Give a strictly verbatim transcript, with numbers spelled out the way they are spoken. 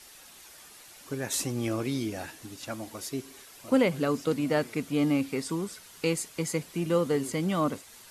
¿Cuál es la autoridad que tiene Jesús? Es ese estilo del Señor.